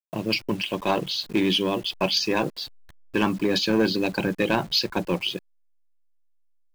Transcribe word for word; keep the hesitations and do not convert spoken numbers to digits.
a dos punts locals i visuals parcials de l'ampliació des de la carretera C catorze.